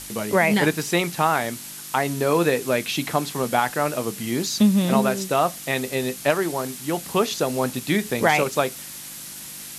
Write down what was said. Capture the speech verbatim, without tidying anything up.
anybody. Right. No. But at the same time, I know that like she comes from a background of abuse mm-hmm. and all that stuff, and and everyone you'll push someone to do things. Right. So it's like